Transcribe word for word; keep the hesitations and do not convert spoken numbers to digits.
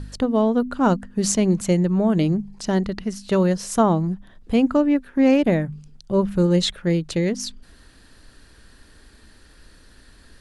Last of all, the cock who sings in the morning chanted his joyous song, "Think of your Creator, O foolish creatures."